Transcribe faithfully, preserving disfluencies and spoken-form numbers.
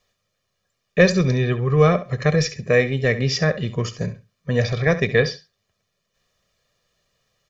Ez dut nire burua bakarrizketa-egile gisa ikusten, baina zergatik ez?